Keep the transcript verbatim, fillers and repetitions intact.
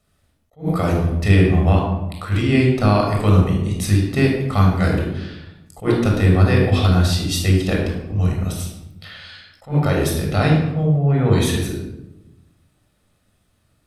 今回のテーマは、クリエイターエコノミーについて考える。こういったテーマでお話ししていきたいと思います。今回ですね、台本を用意せず、